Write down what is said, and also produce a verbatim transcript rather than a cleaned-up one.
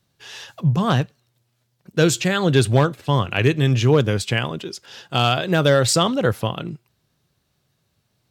But those challenges weren't fun. I didn't enjoy those challenges. Uh, now, there are some that are fun.